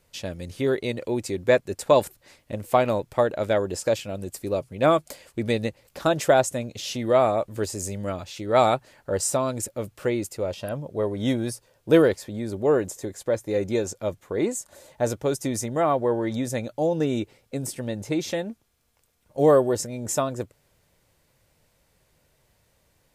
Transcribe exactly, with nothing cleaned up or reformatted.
And here in Otiyot Bet, the twelfth and final part of our discussion on the Tefillah Rinah, we've been contrasting Shirah versus Zimra. Shirah are songs of praise to Hashem, where we use lyrics, we use words to express the ideas of praise, as opposed to Zimra, where we're using only instrumentation, or we're singing songs of